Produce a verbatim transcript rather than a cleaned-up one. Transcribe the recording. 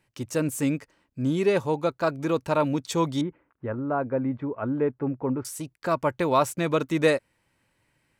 Kitchen sync ನೀರೇ ಹೋಗಕ್ಕಾಗ್ದಿರೋ ಥರ ಮುಚ್ಚ್ಹೋಗಿ ಎಲ್ಲ ಗಲೀಜು ಅಲ್ಲೇ ತುಂಬ್ಕೊಂಡು ಸಿಕ್ಕಾಪಟ್ಟೆ ವಾಸ್ನೆ ಬರ್ತಿದೆ.